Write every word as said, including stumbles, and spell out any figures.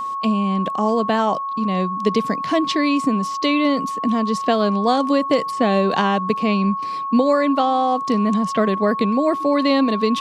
and all about, you know, the different countries and the students, and I just fell in love with it. So I became more involved, and then I started working more for them, and eventually